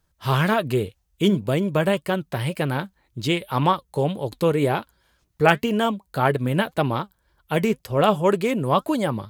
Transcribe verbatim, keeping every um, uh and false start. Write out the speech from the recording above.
ᱦᱟᱦᱟᱲᱟᱜ ᱜᱮ ! ᱤᱧ ᱵᱟᱹᱧ ᱵᱟᱰᱟᱭ ᱠᱟᱱ ᱛᱟᱦᱮᱸ ᱠᱟᱱᱟ ᱡᱮ ᱟᱢᱟᱜ ᱠᱚᱢ ᱚᱠᱛᱚ ᱨᱮᱭᱟᱜ ᱯᱞᱟᱴᱤᱱᱟᱢ ᱠᱟᱨᱰ ᱢᱮᱱᱟᱜ ᱛᱟᱢᱟ ᱾ ᱟᱹᱰᱤ ᱛᱷᱚᱲᱟ ᱦᱚᱲ ᱜᱮ ᱱᱚᱣᱟ ᱠᱚ ᱧᱟᱢᱟ ᱾